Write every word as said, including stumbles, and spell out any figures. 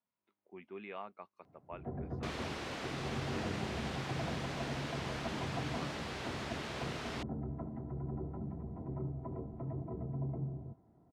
kui tuli aeg hakata palka saama.